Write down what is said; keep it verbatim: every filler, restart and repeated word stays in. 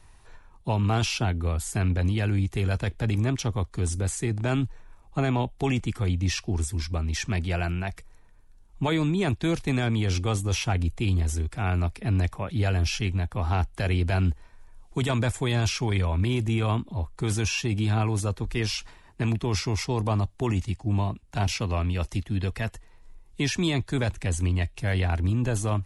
A mássággal szembeni előítéletek pedig nem csak a közbeszédben, hanem a politikai diskurzusban is megjelennek. Vajon milyen történelmi és gazdasági tényezők állnak ennek a jelenségnek a hátterében? Hogyan befolyásolja a média, a közösségi hálózatok és nem utolsó sorban a politikum a társadalmi attitűdöket? És milyen következményekkel jár mindez a